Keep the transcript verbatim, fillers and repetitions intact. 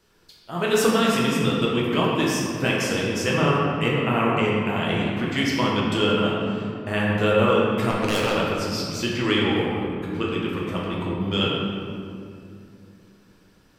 I mean, it's amazing, isn't it, that we've got this vaccine, this M R N A, produced by Moderna and another company, I don't know if it's a subsidiary or a completely different company called Merck.